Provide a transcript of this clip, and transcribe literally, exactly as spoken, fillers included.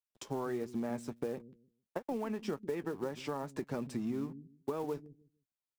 notorious Mass Effect? Ever wanted your favorite restaurants to come to you? Well, with